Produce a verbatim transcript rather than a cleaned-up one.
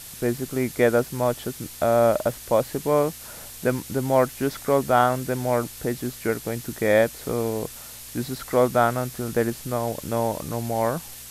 basically get as much as uh, as possible. The, the more you scroll down, the more pages you're going to get, so just scroll down until there is no no no more.